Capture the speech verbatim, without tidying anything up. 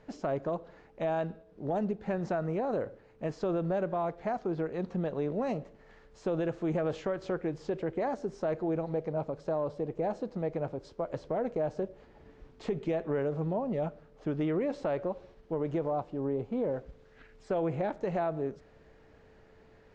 cycle, and one depends on the other. And so the metabolic pathways are intimately linked, so that if we have a short-circuited citric acid cycle, we don't make enough oxaloacetic acid to make enough aspartic acid to get rid of ammonia through the urea cycle, where we give off urea here. So we have to have this